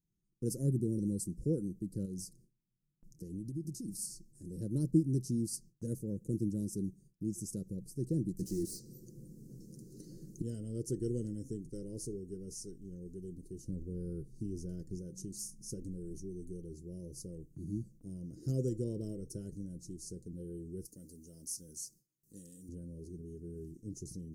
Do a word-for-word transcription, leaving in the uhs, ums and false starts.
but it's arguably one of the most important because they need to beat the Chiefs, and they have not beaten the Chiefs. Therefore, Quentin Johnston needs to step up so they can beat the Chiefs. Yeah, no, that's a good one, and I think that also will give us, you know, a good indication of where he is at, because that Chiefs secondary is really good as well. So, mm-hmm. um, how they go about attacking that Chiefs secondary with Quentin Johnston is, in general, is going to be a very interesting